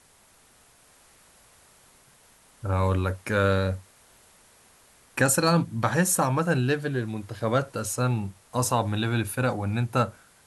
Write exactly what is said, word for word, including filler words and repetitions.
هقول لك آه، كأس العالم بحس عامة ليفل المنتخبات أساسا أصعب من ليفل الفرق، وإن أنت